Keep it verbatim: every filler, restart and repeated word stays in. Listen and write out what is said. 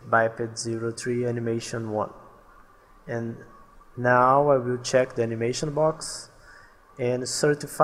biped zero three animation one. And now I will check the animation box and certify